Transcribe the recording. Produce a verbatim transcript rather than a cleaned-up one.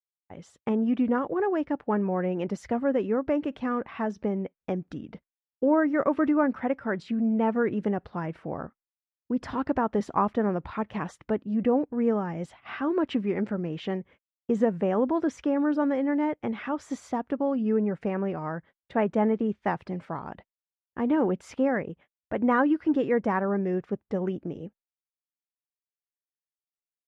and you do not want to wake up one morning and discover that your bank account has been emptied, or you're overdue on credit cards you never even applied for. We talk about this often on the podcast, but you don't realize how much of your information is available to scammers on the internet and how susceptible you and your family are to identity theft and fraud. I know, it's scary, but now you can get your data removed with Delete Me.